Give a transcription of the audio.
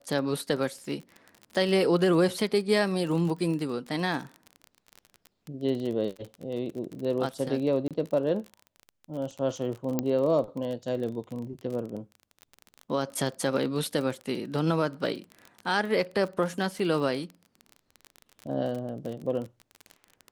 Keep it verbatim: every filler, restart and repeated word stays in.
আচ্ছা, বুঝতে পারছি। তাইলে ওদের ওয়েবসাইটে গিয়ে আমি রুম বুকিং দিব, তাই না? জি জি ভাই, এই ওদের আচ্ছা। ওয়েবসাইটে গিয়েও দিতে পারেন, আহ, সরাসরি ফোন দিয়েও আপনি চাইলে বুকিং দিতে পারবেন। ও আচ্ছা আচ্ছা ভাই, বুঝতে পারছি। ধন্যবাদ ভাই। আর একটা প্রশ্ন ছিল ভাই। হ্যাঁ হ্যাঁ ভাই বলেন।